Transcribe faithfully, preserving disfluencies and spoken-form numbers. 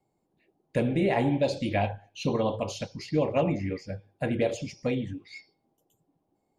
També ha investigat sobre la persecució religiosa a diversos països.